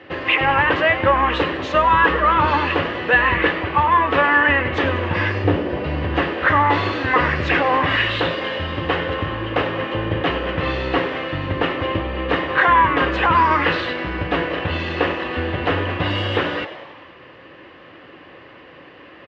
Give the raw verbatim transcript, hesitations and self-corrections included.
Hell as it goes, so I crawl back over into comatose. Comatose.